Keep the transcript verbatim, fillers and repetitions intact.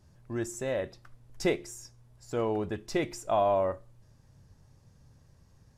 reset ticks. So the ticks are